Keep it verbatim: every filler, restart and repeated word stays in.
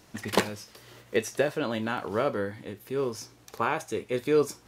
because it's definitely not rubber. It feels plastic. It feels